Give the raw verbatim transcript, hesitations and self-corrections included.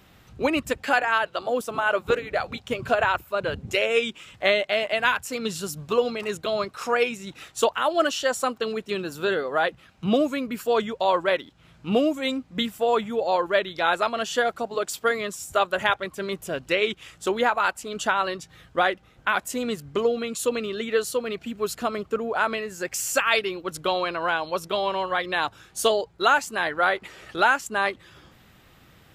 We need to cut out the most amount of video that we can cut out for the day, and, and, and our team is just blooming, is going crazy. So I want to share something with you in this video, right? Moving before you are ready. Moving before you are ready, guys. I'm going to share a couple of experience stuff that happened to me today. So we have our team challenge, right? Our team is blooming. So many leaders, so many people is coming through. I mean, it's exciting what's going around, what's going on right now. So last night, right? Last night,